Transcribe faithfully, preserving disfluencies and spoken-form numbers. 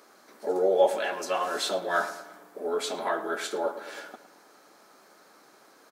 or roll off of Amazon or somewhere, or some hardware store.